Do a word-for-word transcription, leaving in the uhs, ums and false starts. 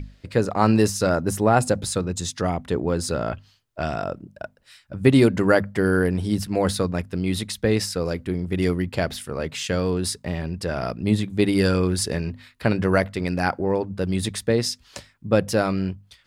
because on this uh, this last episode that just dropped, it was uh, uh, a video director, and he's more so like the music space, so like doing video recaps for like shows and uh, music videos and kind of directing in that world, the music space. But um,